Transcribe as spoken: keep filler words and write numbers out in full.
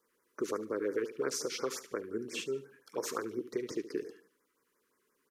gewann bei der Weltmeisterschaft bei München auf Anhieb den Titel.